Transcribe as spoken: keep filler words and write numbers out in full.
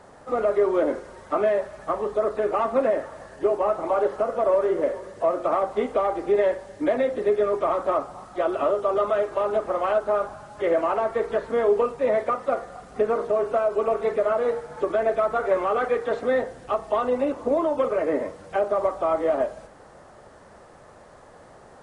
में लगे हुए हैं, हमें हम उस तरफ से गाफिल हैं जो बात हमारे सर पर हो रही है। और कहा ठीक कहा किसी ने, मैंने पिछले दिनों कहा था कि हज़रत अल्लामा इकबाल ने फरमाया था कि हिमालय के चश्मे उबलते हैं कब तक, किधर सोचता है गुलर के किनारे। तो मैंने कहा था कि हिमालय के चश्मे अब पानी नहीं खून उबल रहे हैं, ऐसा वक्त आ गया है।